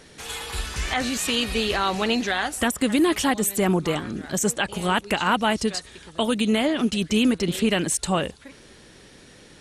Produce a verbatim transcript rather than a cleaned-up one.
Das Gewinnerkleid ist sehr modern. Es ist akkurat gearbeitet, originell und die Idee mit den Federn ist toll.